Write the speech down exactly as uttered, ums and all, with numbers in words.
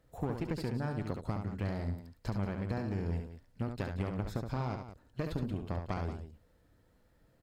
ขวดที่เผชิญหน้าอยู่กับความรุนแรงทำอะไรไม่ได้เลยนอกจากยอมรับสภาพและทนอยู่ต่อไป